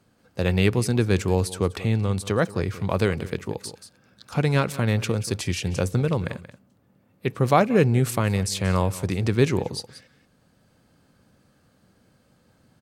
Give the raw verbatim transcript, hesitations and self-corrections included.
that enables individuals to obtain loans directly from other individuals, cutting out financial institutions as the middleman. It provided a new finance channel for the individuals